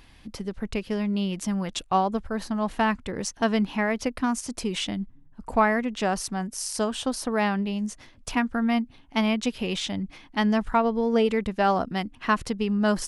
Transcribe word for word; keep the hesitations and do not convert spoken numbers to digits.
to the particular needs in which all the personal factors of inherited constitution, acquired adjustments, social surroundings, temperament, and education, and their probable later development have to be most